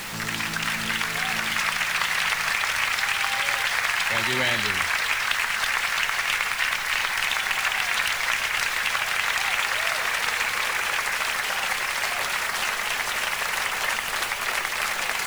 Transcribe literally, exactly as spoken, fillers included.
Thank you, Andy.